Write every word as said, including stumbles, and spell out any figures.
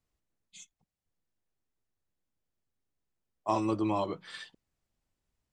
Anladım abi.